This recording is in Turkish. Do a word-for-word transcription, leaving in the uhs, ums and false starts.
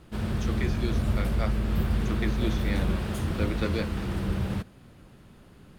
Çok eziliyorsun kanka. Çok eziliyorsun yani. Tabii tabii.